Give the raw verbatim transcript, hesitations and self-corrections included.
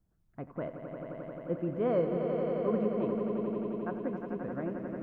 I quit. If you did, what would you think? That's pretty stupid, right?